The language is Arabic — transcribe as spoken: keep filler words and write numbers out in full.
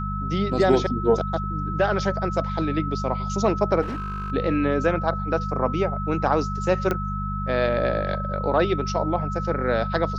دي دي انا شايف مظبوط مظبوط ده انا شايف انسب حل ليك بصراحه، خصوصا الفتره دي، لان زي ما انت عارف احنا دلوقتي في الربيع وانت عاوز تسافر آه، قريب ان شاء الله هنسافر آه، حاجه في